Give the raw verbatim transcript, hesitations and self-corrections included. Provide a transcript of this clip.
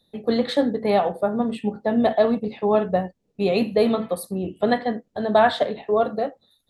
الكوليكشن بتاعه، فاهمة؟ مش مهتمة قوي بالحوار ده، بيعيد دايما تصميم. فانا كان انا بعشق الحوار ده.